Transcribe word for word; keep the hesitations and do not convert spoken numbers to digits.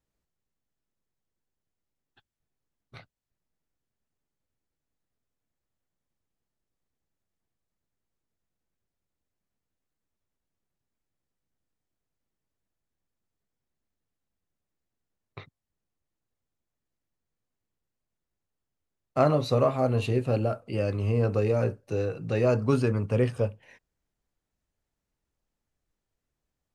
انا بصراحة انا شايفها لا، يعني هي ضيعت ضيعت جزء من تاريخها.